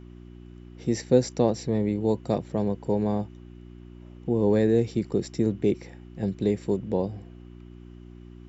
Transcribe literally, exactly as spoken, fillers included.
his first thoughts when we woke up from a coma were whether he could still bake and play football